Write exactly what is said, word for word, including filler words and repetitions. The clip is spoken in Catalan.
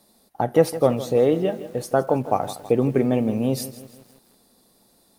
Aquest consell està compost per un primer ministre.